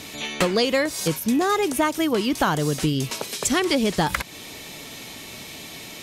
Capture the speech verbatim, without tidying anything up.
But later, it's not exactly what you thought it would be. Time to hit the